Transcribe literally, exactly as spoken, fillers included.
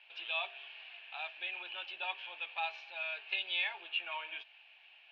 Naughty Dog. I've been with Naughty Dog for the past uh, ten years, which in our industry